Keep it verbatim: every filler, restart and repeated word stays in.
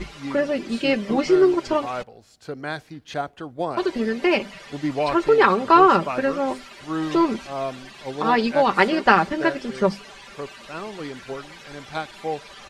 그래서 이게 모시는 것처럼 해도 되는데 잘 손이 안 가. 그래서 좀 아 이거 아니다 생각이 좀 들었어.